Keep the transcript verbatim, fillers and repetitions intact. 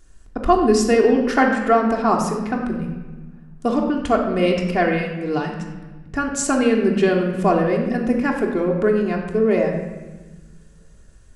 Upon this they all trudged round the house in company, the Hottentot maid carrying the light, Tant Sunny and the German following, and the Kaffir girl bringing up the rear.